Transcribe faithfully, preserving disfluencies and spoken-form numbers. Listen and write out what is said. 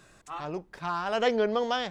หาลูกค้าแล้วได้เงินบ้างไหม